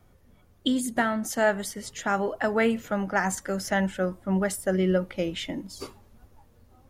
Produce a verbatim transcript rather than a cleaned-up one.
Eastbound services travel away from Glasgow Central from westerly locations.